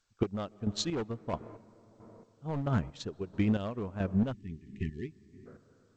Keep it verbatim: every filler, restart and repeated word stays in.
He could not conceal the thought. How nice it would be now to have nothing to carry,